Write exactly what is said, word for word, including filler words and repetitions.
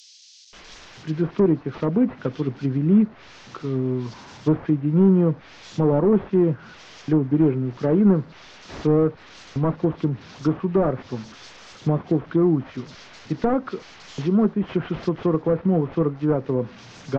Предыстория тех событий, которые привели к воссоединению Малороссии, левобережной Украины с московским государством, с Московской Русью. Итак, зимой тысяча шестьсот сорок восьмого — сорок девятого